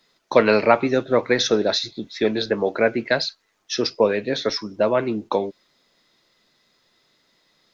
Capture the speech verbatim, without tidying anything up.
Con el rápido progreso de las instituciones democráticas, sus poderes resultaban incongruos.